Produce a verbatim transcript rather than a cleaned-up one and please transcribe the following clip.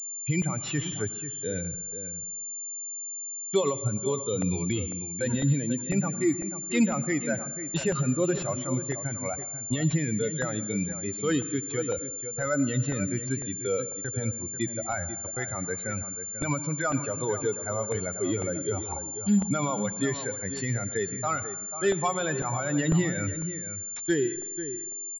平常其实呃呃做了很多的努力，在年轻人，你平常可以经常可以在一些很多的小事上面可以看出来年轻人的这样一个努力，所以就觉得台湾年轻人对自己的这片土地的爱是非常的深。那么从这样的角度，我觉得台湾未来会越来越好。嗯，那么我也是很欣赏这一点。当然，另一方面来讲，好像年轻人对对